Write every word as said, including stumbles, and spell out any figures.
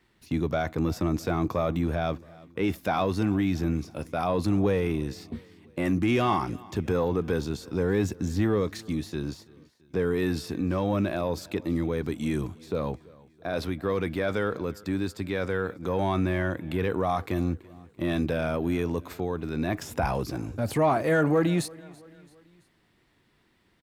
If you go back and listen on SoundCloud, you have a thousand reasons, a thousand ways, and beyond to build a business. There is zero excuses. There is no one else getting in your way but you. So as we grow together, let's do this together. Go on there, get it rocking, and uh, we look forward to the next thousand. That's right. Aaron, where do you